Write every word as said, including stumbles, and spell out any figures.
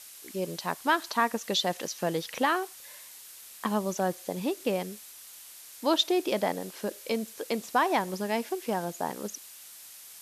jeden Tag macht. Tagesgeschäft ist völlig klar. Aber wo soll es denn hingehen? Wo steht ihr denn in, in, in zwei Jahren? Muss doch gar nicht fünf Jahre sein. Wo,